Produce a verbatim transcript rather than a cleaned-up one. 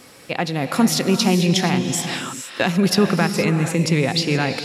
I don't know, constantly changing trends. We talk about it in this interview, actually, like